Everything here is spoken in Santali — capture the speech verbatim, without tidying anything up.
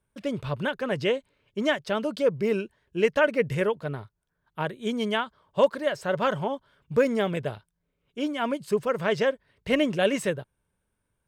ᱧᱮᱞᱛᱮᱧ ᱵᱷᱟᱵᱱᱟᱜ ᱠᱟᱱᱟ ᱡᱮ ᱤᱧᱟᱹᱜ ᱪᱟᱸᱫᱚᱠᱤᱭᱟᱹ ᱵᱤᱞ ᱞᱮᱛᱟᱲᱜᱮ ᱰᱷᱮᱨᱚᱜ ᱠᱟᱱᱟ, ᱟᱨ ᱤᱧ ᱤᱧᱟᱹᱜ ᱦᱚᱠ ᱨᱮᱭᱟᱜ ᱥᱟᱨᱵᱷᱟᱨ ᱦᱚᱸ ᱵᱟᱹᱧ ᱧᱟᱢ ᱮᱫᱟ ᱾ ᱤᱧ ᱟᱢᱤᱡ ᱥᱩᱯᱟᱨᱵᱷᱟᱭᱡᱟᱨ ᱴᱷᱮᱱᱤᱧ ᱞᱟᱹᱞᱤᱥ ᱮᱫᱟ ᱾